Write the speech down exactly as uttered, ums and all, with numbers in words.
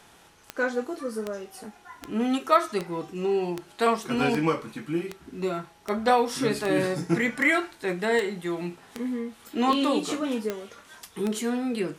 Каждый год вызываете? Ну, не каждый год, ну, потому что... Когда ну, зима потеплее? Да. Когда уж это припрет, тогда идем. Угу. Но и толком. Ничего не делают? Ничего не делают.